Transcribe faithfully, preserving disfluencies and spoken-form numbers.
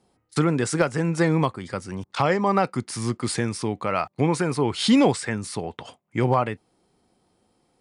するんですが、全然うまくいかずに、絶え間なく続く戦争から、この戦争を火の戦争と呼ばれ